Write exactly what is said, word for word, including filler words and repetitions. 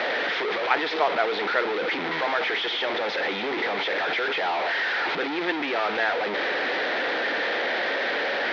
I just thought that was incredible that people from our church just jumped on and said, hey, you need to come check our church out. But even beyond that, like,